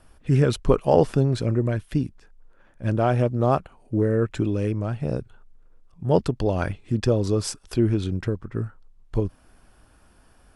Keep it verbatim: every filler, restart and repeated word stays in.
He has put all things under my feet, and I have not where to lay my head. Multiply, he tells us through his interpreter,